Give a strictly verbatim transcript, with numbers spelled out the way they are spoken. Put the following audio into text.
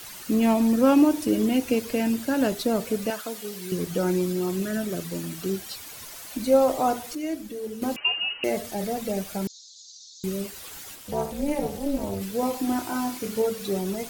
Nyom romo time keken ka laco ki dako guyie donyo i nyom meno labongo dic. Jo ot tye dul ma tek adada ka ma dok myero gunong bwok ma a ki bot jo me